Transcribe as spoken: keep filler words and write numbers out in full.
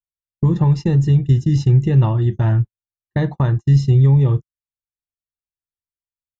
如同现今笔记型电脑一般，该款机型拥有